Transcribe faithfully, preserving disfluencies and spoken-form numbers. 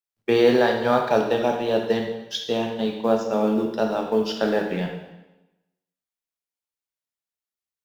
Behe-lainoa kaltegarria den ustean nahikoa zabalduta dago Euskal Herrian.